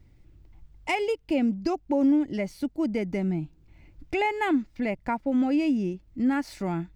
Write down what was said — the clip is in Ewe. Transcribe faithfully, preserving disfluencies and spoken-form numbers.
Elikem do kponu le sukudede me. Kle nam ƒle kaƒomɔ yeye na srɔ̃a.